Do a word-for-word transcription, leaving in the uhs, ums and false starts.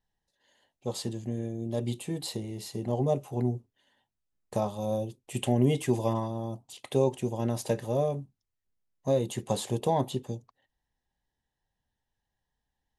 Genre, c'est devenu une habitude, c'est c'est normal pour nous. Car euh, tu t'ennuies, tu ouvres un TikTok, tu ouvres un Instagram, ouais, et tu passes le temps un petit peu.